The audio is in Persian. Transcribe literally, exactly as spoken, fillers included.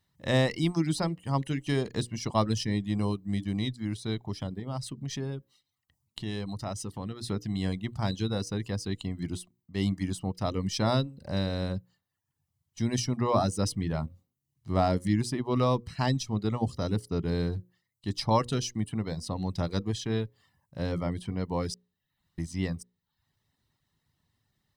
این ویروس هم همونطوری که اسمش رو قبلا شنیدین و میدونید ویروس کشنده‌ای محسوب میشه که متاسفانه به صورت میانگین پنجاه درصد کسایی که این ویروس به این ویروس مبتلا میشن جونشون رو از دست میدن و ویروس ایبولا پنج مدل مختلف داره که چهار تاش میتونه به انسان منتقل بشه و میتونه باعث ریزی